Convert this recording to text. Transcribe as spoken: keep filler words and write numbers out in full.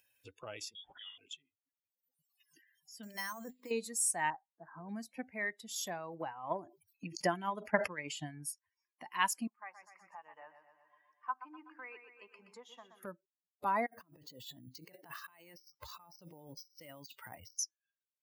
a pricing strategy. So now the stage is set, the home is prepared to show well, you've done all the preparations, the asking price is competitive. How can you create a condition for buyer competition to get the highest possible sales price?